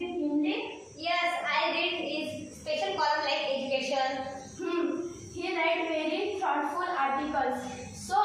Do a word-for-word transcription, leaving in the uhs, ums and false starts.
Yes, I read his special column like education. Hmm. He writes very thoughtful articles. So